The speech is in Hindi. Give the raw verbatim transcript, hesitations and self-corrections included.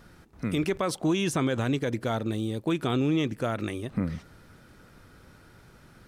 इनके पास कोई संवैधानिक अधिकार नहीं है, कोई कानूनी अधिकार नहीं है।